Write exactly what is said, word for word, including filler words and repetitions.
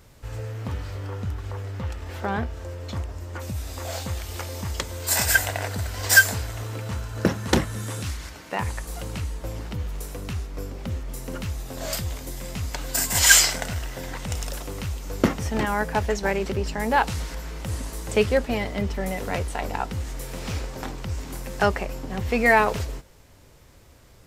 front. Back. So now our cuff is ready to be turned up. Take your pant and turn it right side out. Okay, now figure out